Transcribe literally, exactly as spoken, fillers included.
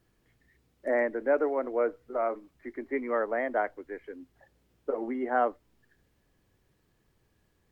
And another one was um, to continue our land acquisition. So we have